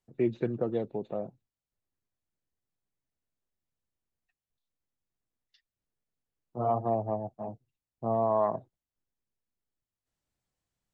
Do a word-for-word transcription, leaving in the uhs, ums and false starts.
एक दिन का गैप होता है। हाँ हाँ हाँ हाँ हाँ।